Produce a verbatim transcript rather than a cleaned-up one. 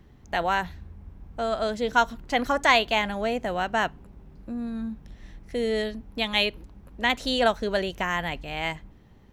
แต่ว่าเออเออฉันเขาฉันเข้าใจแกนะเว้ยแต่ว่าแบบอืมคือยังไงหน้าที่เราคือบริการอะแก